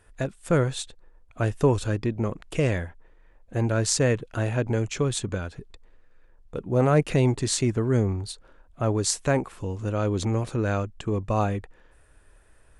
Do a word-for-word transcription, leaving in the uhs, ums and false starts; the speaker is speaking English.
At first I thought I did not care, and I said I had no choice about it. But when I came to see the rooms, I was thankful that I was not allowed to abide